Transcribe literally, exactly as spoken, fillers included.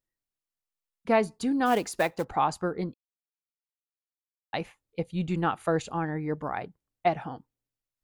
Guys, do not expect to prosper in life if you do not first honor your bride at home.